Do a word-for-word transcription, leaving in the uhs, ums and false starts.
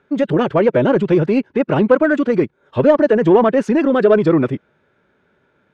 જે થોડા અઠવાડિયા પહેલા રજૂ થઈ હતી તે પ્રાઇમ પર પણ રજૂ થઈ ગઈ. હવે આપણે તેને જોવા માટે સિનેગૃહમાં જવાની જરૂર નથી.